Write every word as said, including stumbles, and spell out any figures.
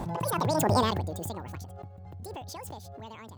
Please note that ratings will be inadequate due to signal reflections. Deeper shows fish where there aren't any.